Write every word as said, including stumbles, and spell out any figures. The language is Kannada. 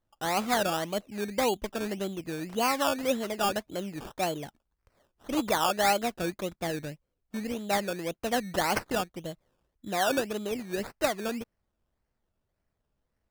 ಆಹಾರ ಮತ್ತು ಮುರಿದ ಉಪಕರಣದೊಂದಿಗೆ ಯಾವಾಗಲೂ ಹೆಣಗಾಡಕ್ ನಂಗೆ ಇಷ್ಟ ಇಲ್ಲ. ಫ್ರಿಜ್ ಆಗಾಗ ಕೈ ಕೊಡ್ತಾ ಇದೆ. ಇದರಿಂದ ನನ್ನ ಒತ್ತಡ ಜಾಸ್ತಿ ಆಗ್ತಿದೆ. ನಾನು ಅದ್ರ ಮೇಲೆ ಎಷ್ಟು ಅವಲಂಬಿ